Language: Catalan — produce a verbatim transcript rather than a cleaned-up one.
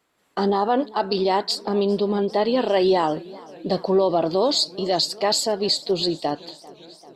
Anaven abillats amb indumentària reial, de color verdós i d'escassa vistositat.